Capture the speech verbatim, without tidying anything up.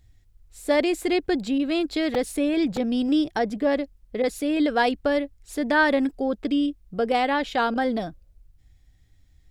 सरीसृप जीवें च रसेल जमीनी अजगर, रसेल वाइपर, सधारण कोतरी बगैरा शामल न।